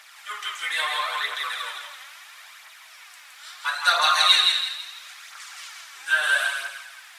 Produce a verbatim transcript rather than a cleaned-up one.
YouTube வீடியோவாக வெளியிட்டு வருகிறோம். அந்த வகையில் இந்த